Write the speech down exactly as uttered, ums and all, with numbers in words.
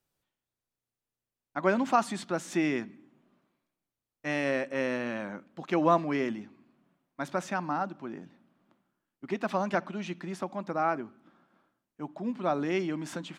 Agora, eu não faço isso para ser, é, é, porque eu amo Ele, mas para ser amado por Ele. O que ele está falando é que a cruz de Cristo é o contrário. Eu cumpro a lei, eu me santifico